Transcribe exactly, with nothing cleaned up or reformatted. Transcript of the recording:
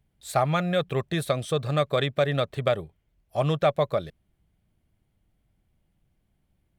ସାମାନ୍ୟ ତ୍ରୁଟି ସଂଶୋଧନ କରିପାରି ନ ଥିବାରୁ, ଅନୁତାପ କଲେ ।